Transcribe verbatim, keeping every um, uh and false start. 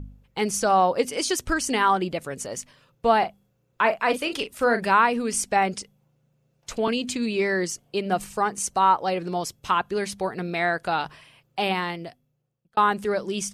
And so it's it's just personality differences. But I, I think for a guy who has spent twenty-two years in the front spotlight of the most popular sport in America and gone through at least